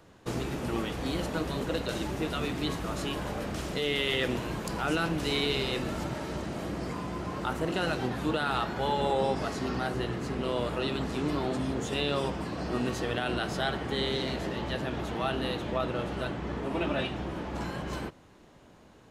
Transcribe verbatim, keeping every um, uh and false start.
Y esto en concreto, el edificio que habéis visto así, eh, hablan de acerca de la cultura pop, así más del siglo rollo veintiuno, un museo donde se verán las artes, ya sean visuales, cuadros y tal. Lo pone por ahí.